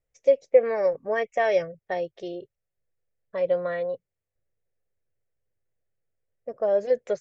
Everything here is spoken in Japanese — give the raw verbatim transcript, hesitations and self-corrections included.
してきても燃えちゃうやん、待機入る前に。だからずっと